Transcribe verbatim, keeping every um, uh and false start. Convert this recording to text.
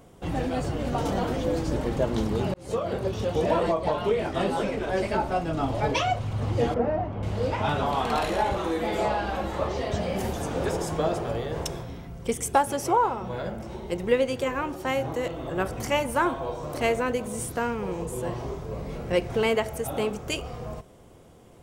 C'est terminé. Pour moi, on va pas courir. Est-ce qu'en train de manger? Alors, qu'est-ce qui se passe, Marianne? Qu'est-ce qui se passe ce soir? Ouais. Le W D quarante fête leurs treize ans. treize ans d'existence. Avec plein d'artistes invités.